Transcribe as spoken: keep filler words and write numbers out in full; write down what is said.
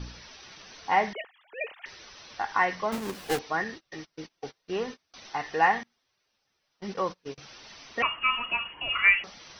As the icon will open, and click OK, apply, and OK.